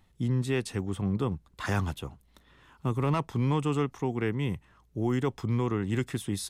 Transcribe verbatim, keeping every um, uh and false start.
인지의 재구성 등 다양하죠. 그러나 분노 조절 프로그램이 오히려 분노를 일으킬 수 있,